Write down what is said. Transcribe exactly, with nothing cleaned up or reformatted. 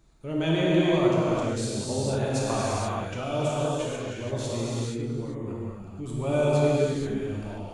There are many new large projects in Hold the Heads High, Giles Fletcher, as well as Steve, whose wells we did